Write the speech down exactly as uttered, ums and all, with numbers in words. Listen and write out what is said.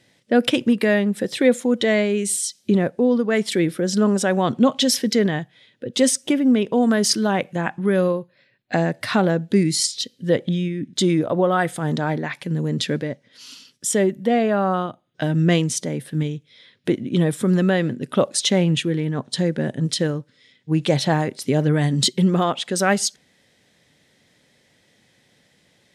They'll keep me going for three or four days, you know, all the way through for as long as I want, not just for dinner, but just giving me almost like that real uh, colour boost that you do. Well, I find I lack in the winter a bit. So they are a mainstay for me. But, you know, from the moment the clocks change really in October until we get out the other end in March, because I...